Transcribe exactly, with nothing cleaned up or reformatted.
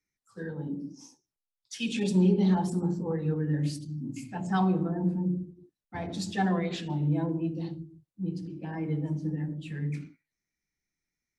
clearly. Teachers need to have some authority over their students. That's how we learn from, right? Just generationally, the young need to need to be guided into their maturity.